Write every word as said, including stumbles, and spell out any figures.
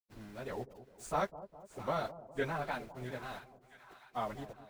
แล้วเดี๋ยวสักผมว่าเดือนหน้าแล้วกันวันนี้เดือนหน้าอ่าวันที่